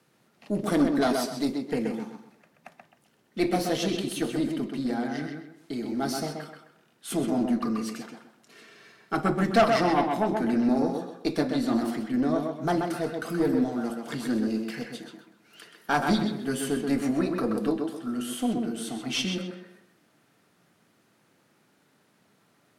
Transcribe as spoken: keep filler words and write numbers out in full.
ou prennent place des pèlerins. Les passagers qui survivent au pillage et au massacre sont vendus comme esclaves. Un peu plus tard, Jean apprend que les Maures, établis en Afrique du Nord, maltraitent cruellement leurs prisonniers chrétiens. Avides de se dévouer comme d'autres le sont de s'enrichir,